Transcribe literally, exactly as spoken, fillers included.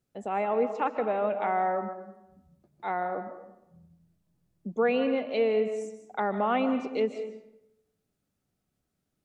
as I always talk about, our, our brain is, our mind is